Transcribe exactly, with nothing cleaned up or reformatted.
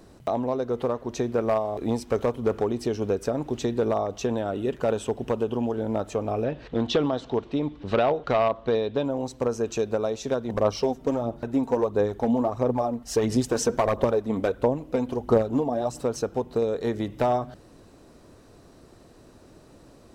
Am luat legătura cu cei de la Inspectoratul de Poliție Județean, cu cei de la C N A I R, care se ocupă de drumurile naționale. În cel mai scurt timp vreau ca pe D N unsprezece, de la ieșirea din Brașov până dincolo de Comuna Hărman, să existe separatoare din beton, pentru că numai astfel se pot evita